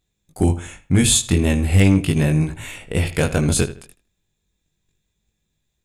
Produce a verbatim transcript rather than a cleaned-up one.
mystinen, henkinen, ehkä tämmöiset